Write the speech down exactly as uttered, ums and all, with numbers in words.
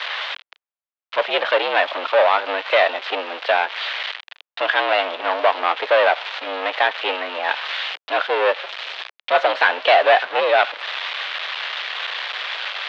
เพราะพี่เคยได้ยินหลายคนเขาบอกว่าเนื้อแกะเนี่ยกลิ่นมันจะค่อนข้างแรงอย่างที่น้องบอกเนาะพี่ก็เลยแบบไม่กล้ากินอะไรเงี้ยก็คือก็สงสารแกะด้วยนี่แบบ